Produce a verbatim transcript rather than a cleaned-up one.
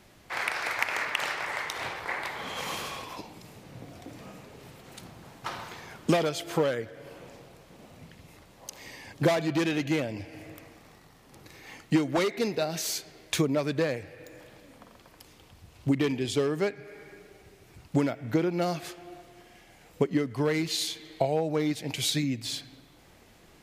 Let us pray. God, you did it again. You awakened us to another day. We didn't deserve it. We're not good enough. But your grace always intercedes.